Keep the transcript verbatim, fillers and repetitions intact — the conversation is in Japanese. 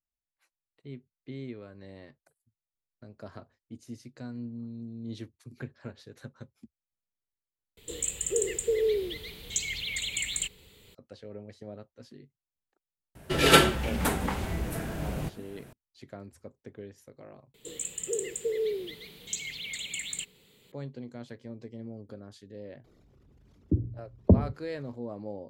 で、B はね、なんかいちじかんにじゅっぷんくらい話してた。あったし、俺も暇だったし、時間使ってくれてたから。ポイントに関しては基本的に文句なしで、ワーク A の方はも